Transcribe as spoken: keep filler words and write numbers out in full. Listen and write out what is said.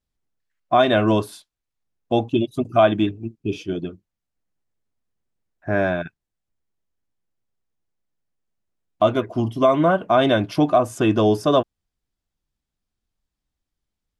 Aynen Ross. Okyanusun kalbi taşıyordu. He. Aga kurtulanlar aynen çok az sayıda olsa da